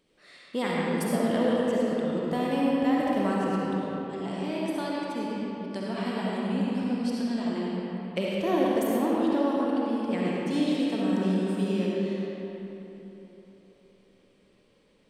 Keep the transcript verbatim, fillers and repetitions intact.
يعني المستوى الأول ثلاث كتب والثاني والثالث كمان ثلاث كتب. هلأ هيك صار كتير، بده الواحد على كبير يكون يشتغل عليه. إيه كتار، بس كمان محتواهم كبير، يعني كتير في تمارين وفي